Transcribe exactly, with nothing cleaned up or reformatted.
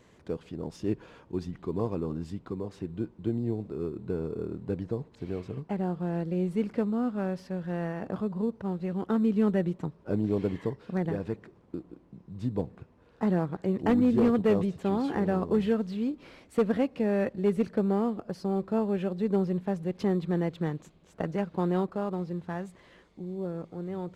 financiers aux îles Comores. Alors les îles Comores, c'est deux millions d'habitants, c'est bien ça? Alors euh, les îles Comores euh, seraient, regroupent environ un million d'habitants. Un million d'habitants, voilà. Et avec euh, dix banques. Alors, un million d'habitants. Alors aujourd'hui, c'est vrai que les îles Comores sont encore aujourd'hui dans une phase de change management, c'est-à-dire qu'on est encore dans une phase où euh, on est en